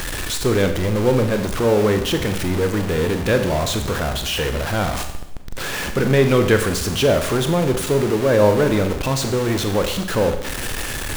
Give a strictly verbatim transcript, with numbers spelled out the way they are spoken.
stood empty, and the woman had to throw away chicken feed every day at a dead loss of perhaps a shave and a half. But it made no difference to Jeff, for his mind had floated away already on the possibilities of what he called